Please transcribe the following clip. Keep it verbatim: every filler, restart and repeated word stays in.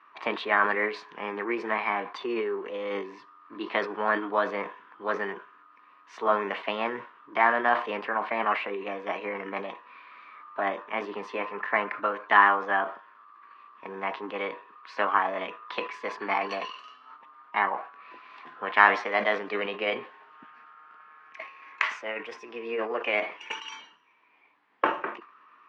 potentiometers, and the reason I had two is because one wasn't wasn't slowing the fan down enough, the internal fan. I'll show you guys that here in a minute. But as you can see, I can crank both dials up, and I can get it so high that it kicks this magnet out, which obviously that doesn't do any good. So just to give you a look at